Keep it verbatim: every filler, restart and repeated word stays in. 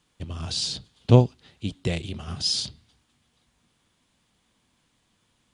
いますと言っています。